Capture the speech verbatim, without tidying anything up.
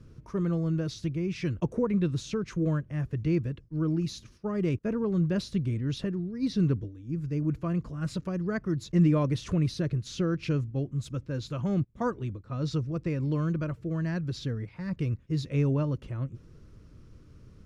criminal investigation. According to the search warrant affidavit released Friday, federal investigators had reason to believe they would find classified records in the August twenty-second search of Bolton's Bethesda home, partly because of what they had learned about a foreign adversary hacking his A O L account.